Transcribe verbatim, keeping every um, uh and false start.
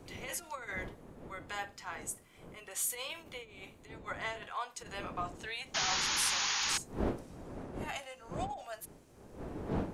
to his word were baptized, and the same day there were added unto them about three thousand souls. Yeah, and in Romans